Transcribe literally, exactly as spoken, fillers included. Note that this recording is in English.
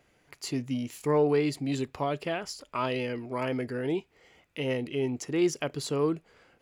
to the Throwaways Music Podcast. I am Ryan McGurney, and in today's episode,